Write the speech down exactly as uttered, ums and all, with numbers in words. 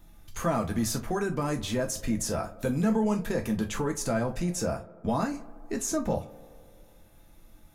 Proud to be supported by Jets Pizza, the number one pick in Detroit-style pizza. Why? It's simple.